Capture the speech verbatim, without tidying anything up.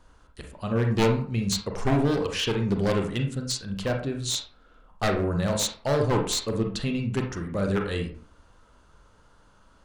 If honoring them means approval of shedding the blood of infants and captives, I will renounce all hopes of obtaining victory by their aid.